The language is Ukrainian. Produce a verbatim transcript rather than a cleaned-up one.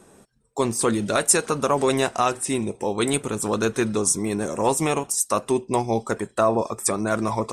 Консолідація та дроблення акцій не повинні призводити до зміни розміру статутного капіталу акціонерного